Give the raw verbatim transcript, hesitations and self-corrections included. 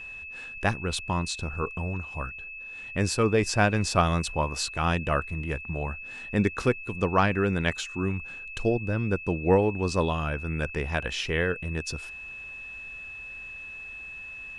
that response to her own heart. And so they sat in silence while the sky darkened yet more, and the click of the rider in the next room told them that the world was alive and that they had a share in its effect.